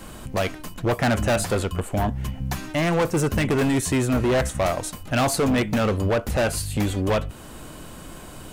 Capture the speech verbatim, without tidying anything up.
like what kind of tests does it perform, and what does it think of the new season of The X-Files, and also make note of what tests use what